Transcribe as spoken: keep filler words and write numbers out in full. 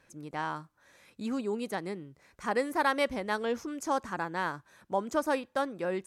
이후 용의자는 다른 사람의 배낭을 훔쳐 달아나 멈춰서 있던 열차